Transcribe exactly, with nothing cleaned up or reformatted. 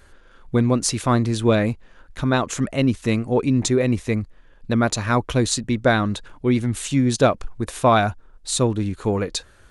When once he find his way, come out from anything or into anything, no matter how close it be bound, or even fused up with fire, solder you call it.